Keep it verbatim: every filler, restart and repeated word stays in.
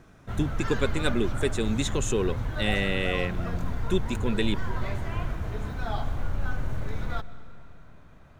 Tutti copertina blu, fece un disco solo, eh, tutti con degli